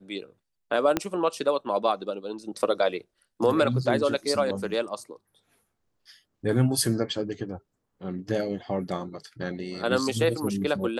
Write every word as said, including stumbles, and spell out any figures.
كبيره. هنبقى نشوف الماتش دوت مع بعض بقى، نبقى ننزل نتفرج عليه. المهم انا كنت عايز اقول لك ايه رايك في الريال اصلا. لان الموسم ده مش قد كده، انا متضايق قوي الحوار ده عامه. يعني انا مش شايف المشكله كلها